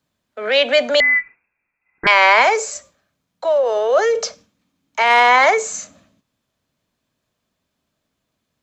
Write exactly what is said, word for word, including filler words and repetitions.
Read with me. As cold as